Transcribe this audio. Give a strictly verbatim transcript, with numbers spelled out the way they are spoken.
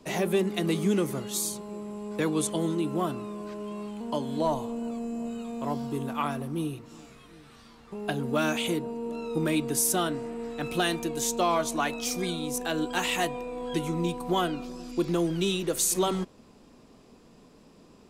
heaven and the universe, there was only one, Allah, Rabbil Alameen, Al-Wahid, who made the sun and planted the stars like trees, Al-Ahad, the unique one, with no need of slumber.